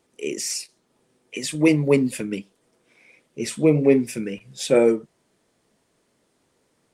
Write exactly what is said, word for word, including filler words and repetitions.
it's it's win-win for me. It's win-win for me. So